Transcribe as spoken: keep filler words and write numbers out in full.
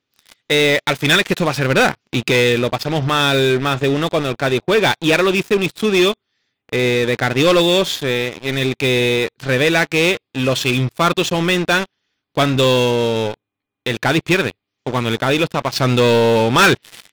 eh, al final es que esto va a ser verdad y que lo pasamos mal más de uno cuando el Cádiz juega. Y ahora lo dice un estudio eh, de cardiólogos eh, en el que revela que los infartos aumentan cuando el Cádiz pierde o cuando el Cádiz lo está pasando mal.